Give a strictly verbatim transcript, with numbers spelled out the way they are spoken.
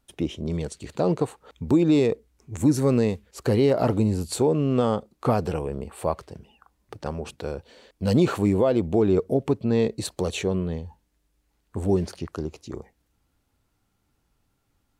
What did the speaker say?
Успехи немецких танков были вызваны скорее организационно-кадровыми фактами, потому что на них воевали более опытные и сплоченные воинские коллективы.